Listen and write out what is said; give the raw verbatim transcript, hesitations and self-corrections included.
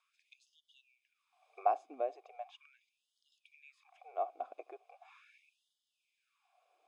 Massenweise die Menschen nach Tunesien fliehen, auch nach Ägypten.